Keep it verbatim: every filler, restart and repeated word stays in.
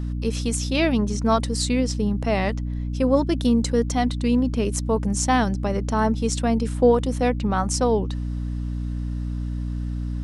If his hearing is not too seriously impaired, he will begin to attempt to imitate spoken sounds by the time he is twenty-four to thirty months old.